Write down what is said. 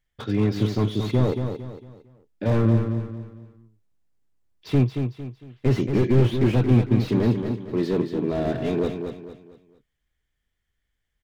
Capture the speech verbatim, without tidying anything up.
reinserção social. Um, sim, sim, sim. É assim, eu, eu, eu já tinha conhecimento, por exemplo, na Inglaterra.